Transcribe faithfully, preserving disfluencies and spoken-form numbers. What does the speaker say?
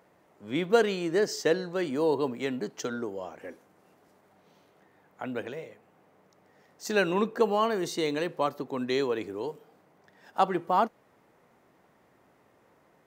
விபரீத செல்வ யோகம் என்று சொல்லுவார்கள். அன்பர்களே, சில நுணுக்கமான விஷயங்களை பார்த்து கொண்டே வருகிறோம். அப்படி பார்த்து